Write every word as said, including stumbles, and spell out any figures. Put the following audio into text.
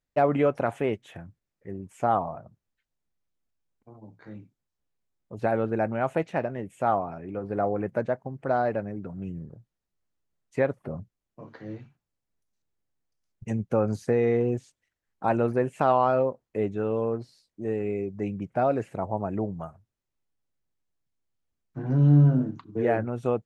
abrió otra fecha, el sábado. Ok. O sea, los de la nueva fecha eran el sábado y los de la boleta ya comprada eran el domingo, ¿cierto? Ok. Entonces, a los del sábado, ellos eh, de invitado les trajo a Maluma. Mm, Y a, veo. noso-